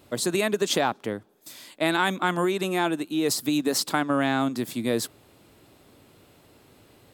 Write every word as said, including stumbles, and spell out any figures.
Or so the end of the chapter. And I'm I'm reading out of the E S V this time around, if you guys